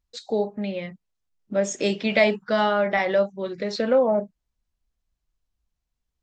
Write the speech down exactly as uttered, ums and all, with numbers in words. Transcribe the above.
Scope नहीं है। बस एक ही टाइप का डायलॉग बोलते चलो और